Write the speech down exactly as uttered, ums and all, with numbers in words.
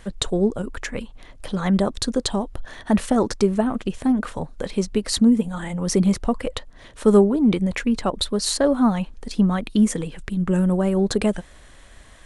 a tall oak tree, climbed up to the top, and felt devoutly thankful that his big smoothing iron was in his pocket, for the wind in the treetops was so high that he might easily have been blown away altogether.